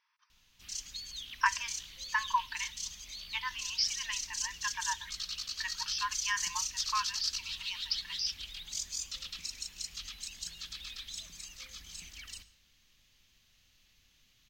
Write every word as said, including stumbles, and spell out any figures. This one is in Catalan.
Aquell, tan concret, era l'inici de la internet catalana, precursor ja de moltes coses que vindrien després.